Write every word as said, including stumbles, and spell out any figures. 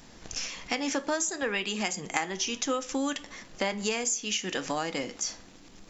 And if a person already has an allergy to a food, then yes, he should avoid it.